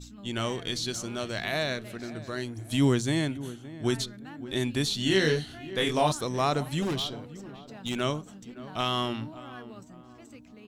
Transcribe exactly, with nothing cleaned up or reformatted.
You know, it's just another ad for them to bring viewers in, which in this year, they lost a lot of viewership, you know? Um,